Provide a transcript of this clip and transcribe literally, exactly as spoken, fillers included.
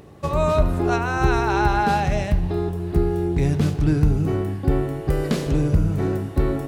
Flying in the blue.